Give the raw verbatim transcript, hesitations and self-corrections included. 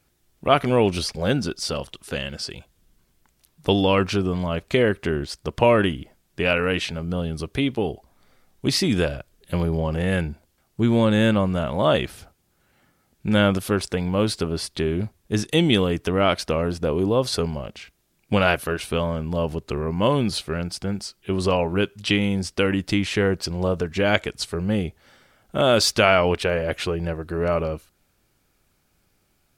Rock and roll just lends itself to fantasy. The larger-than-life characters, the party, the adoration of millions of people. We see that, and we want in. We want in on that life. Now, the first thing most of us do is emulate the rock stars that we love so much. When I first fell in love with the Ramones, for instance, it was all ripped jeans, dirty t-shirts, and leather jackets for me, a style which I actually never grew out of.